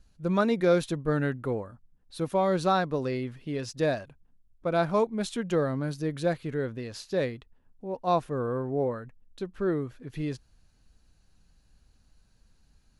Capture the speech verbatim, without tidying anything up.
The money goes to Bernard Gore. So far as I believe, he is dead. But I hope Mister Durham, as the executor of the estate, will offer a reward to prove if he is